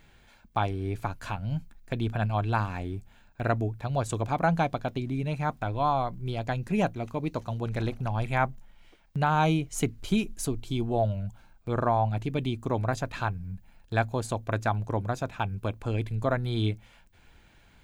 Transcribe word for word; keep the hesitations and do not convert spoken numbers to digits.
ไปฝากขังคดีพนันออนไลน์ระบุทั้งหมดสุขภาพร่างกายปกติดีนะครับแต่ก็มีอาการเครียดแล้วก็วิตกกังวลกันเล็กน้อยครับนายสิทธิสุธีวงศ์รองอธิบดีกรมราชทัณฑ์และโฆษกประจำกรมราชทัณฑ์เปิดเผยถึงกรณี